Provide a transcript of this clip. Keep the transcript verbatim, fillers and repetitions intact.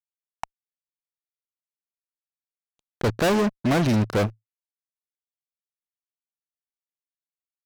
Какая малинка?